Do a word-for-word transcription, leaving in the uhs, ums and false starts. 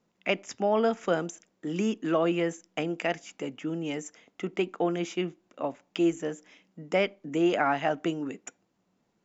At smaller firms, lead lawyers encourage their juniors to take ownership of cases that they are helping with.